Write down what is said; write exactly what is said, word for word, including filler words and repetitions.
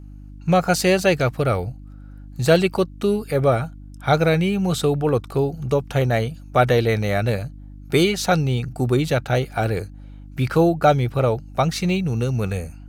माखासे जायगाफोराव, जल्लीकट्टू एबा हाग्रानि मोसौ बलदखौ दबथायनाय बादायलायनायानो बे साननि गुबै जाथाय आरो बिखौ गामिफोराव बांसिनै नुनो मोनो।